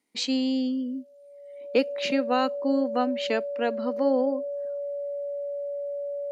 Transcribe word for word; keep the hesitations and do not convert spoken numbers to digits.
इक्ष्वाकु वंश प्रभवो